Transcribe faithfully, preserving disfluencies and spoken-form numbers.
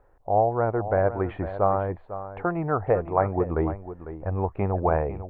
All rather badly she sighed, turning her head languidly and looking away.